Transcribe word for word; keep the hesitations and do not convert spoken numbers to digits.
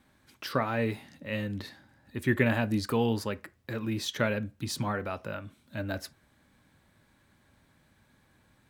try, and if you're going to have these goals, like at least try to be smart about them. And that's